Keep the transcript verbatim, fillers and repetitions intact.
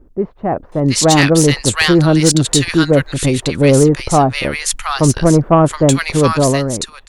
This chap sends this round chap a list of two hundred fifty recipes at various prices, from twenty-five cents to a dollar each.